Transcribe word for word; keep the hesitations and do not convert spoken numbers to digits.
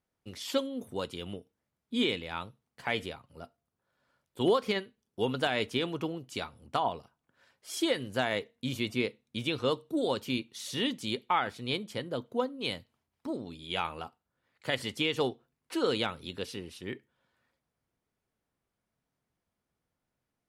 生活节目叶良开讲了。昨天我们在节目中讲到了，现在医学界已经和过去十几二十年前的观念不一样了，开始接受这样一个事实：